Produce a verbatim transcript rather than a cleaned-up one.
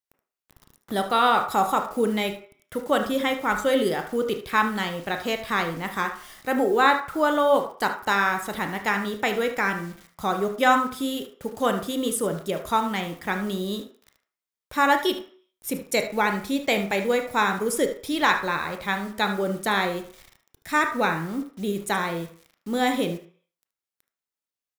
แล้วก็ขอขอบคุณในทุกคนที่ให้ความช่วยเหลือผู้ติดถ้ำในประเทศไทยนะคะระบุว่าทั่วโลกจับตาสถานการณ์นี้ไปด้วยกันขอยกย่องที่ทุกคนที่มีส่วนเกี่ยวข้องในครั้งนี้ภารกิจสิบเจ็ดวันที่เต็มไปด้วยความรู้สึกที่หลากหลายทั้งกังวลใจคาดหวังดีใจเมื่อเห็น